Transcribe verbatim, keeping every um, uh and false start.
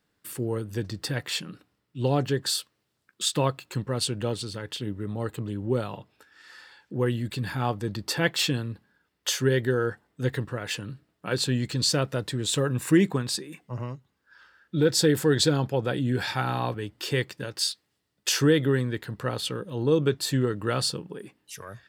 for the detection. Logic's stock compressor does this actually remarkably well, where you can have the detection trigger the compression, right? So you can set that to a certain frequency. Uh-huh. Let's say, for example, that you have a kick that's triggering the compressor a little bit too aggressively. Sure.